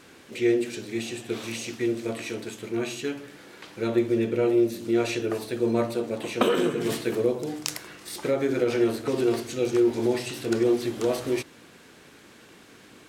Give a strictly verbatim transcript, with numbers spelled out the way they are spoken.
pięć przez dwieście czterdzieści pięć dwa tysiące czternaście Rady Gminy Bralin z dnia siedemnastego marca dwa tysiące czternastego roku w sprawie wyrażenia zgody na sprzedaż nieruchomości stanowiących własność